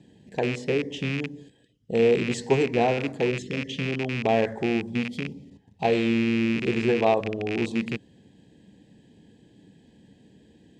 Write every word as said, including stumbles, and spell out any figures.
cair certinho. É, eles escorregavam e caíam certinho num barco viking. Aí eles levavam os vikings